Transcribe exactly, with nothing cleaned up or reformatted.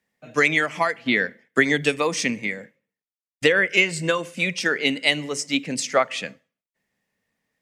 bring your heart here, bring your devotion here. There is no future in endless deconstruction.